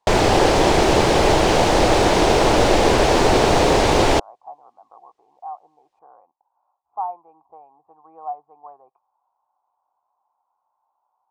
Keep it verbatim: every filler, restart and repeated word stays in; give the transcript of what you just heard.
I kind of remember we're being out in nature and finding things and realizing where they